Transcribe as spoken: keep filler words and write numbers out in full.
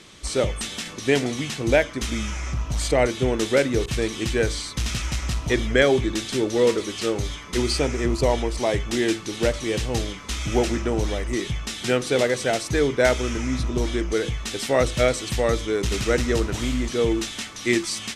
itself. But then when we collectively started doing the radio thing, it just it melded into a world of its own. It was something. It was almost like we're directly at home with what we're doing right here. You know what I'm saying? Like I said, I still dabble in the music a little bit, but as far as us, as far as the, the radio and the media goes, it's